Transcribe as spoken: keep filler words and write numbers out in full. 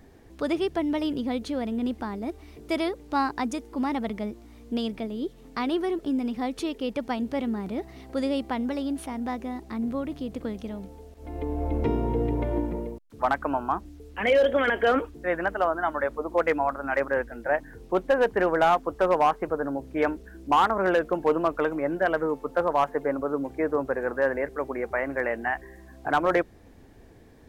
புதுகை பண்பலை நிகழ்ச்சி ஒருங்கிணைப்பாளர் திரு ப அஜித்குமார் அவர்கள். நேர்களே, அனைவரும் இந்த நிகழ்ச்சியை கேட்டு பயன்பெறுமாறு புதுகை பண்பலையின் சார்பாக அன்போடு கேட்டுக்கொள்கிறோம். வணக்கம் அம்மா. அனைவருக்கும் வணக்கம். இந்த தினத்துல வந்து நம்முடைய புதுக்கோட்டை மாவட்டத்தில் நடைபெற இருக்கின்ற புத்தக திருவிழா, புத்தக வாசிப்பதன் முக்கியம், மாணவர்களுக்கும் பொதுமக்களுக்கும் எந்த அளவு புத்தக வாசிப்பு என்பது முக்கியத்துவம் பெறுகிறது, அதில் ஏற்படக்கூடிய பயன்கள் என்ன, நம்மளுடைய